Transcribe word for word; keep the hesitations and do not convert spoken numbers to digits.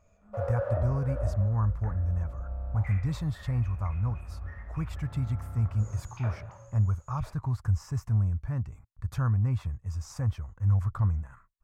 Adaptability is more important than ever. When conditions change without notice, quick strategic thinking is crucial. And with obstacles consistently impending, determination is essential in overcoming them.